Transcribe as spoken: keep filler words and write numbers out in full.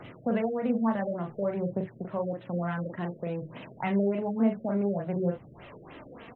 So they already had, I don't know, forty or fifty cohorts from around the country, and they wanted for me a video